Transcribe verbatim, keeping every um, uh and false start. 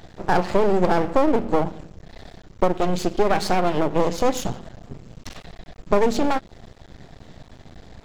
alcohólico alcohólico, porque ni siquiera saben lo que es eso. Podéis imaginar